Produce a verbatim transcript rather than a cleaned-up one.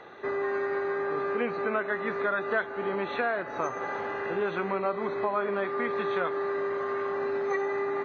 В принципе, на каких скоростях перемещается. Режем мы на двух с половиной тысячах.